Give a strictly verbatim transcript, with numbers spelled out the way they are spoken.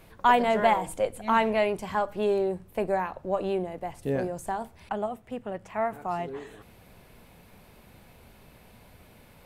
I know best. It's yeah. I'm going to help you figure out what you know best yeah. for yourself. A lot of people are terrified. Absolutely.